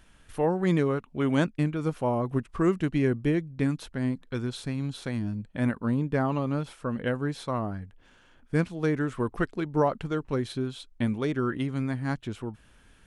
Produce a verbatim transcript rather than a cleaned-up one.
Before we knew it, we went into the fog, which proved to be a big, dense bank of the same sand, and it rained down on us from every side. Ventilators were quickly brought to their places, and later even the hatches were.